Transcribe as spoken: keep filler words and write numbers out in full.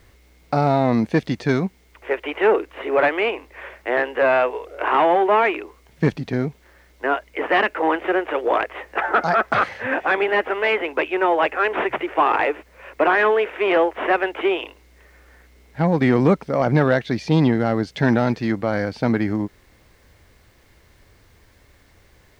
Um, fifty-two. fifty-two. See what I mean? And uh, how old are you? fifty-two. Now, is that a coincidence or what? I, I mean, that's amazing. But, you know, like, I'm sixty-five, but I only feel seventeen. How old do you look, though? I've never actually seen you. I was turned on to you by uh, somebody who